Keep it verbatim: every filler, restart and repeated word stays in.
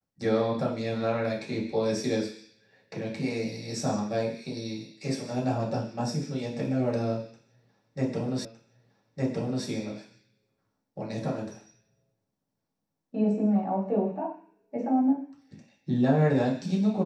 Yo también, la verdad que puedo decir eso. Creo que esa banda eh, es una de las bandas más influyentes, la verdad, de todos los, de todos los siglos, honestamente. Y decime, ¿a vos te gusta esa banda? La verdad que no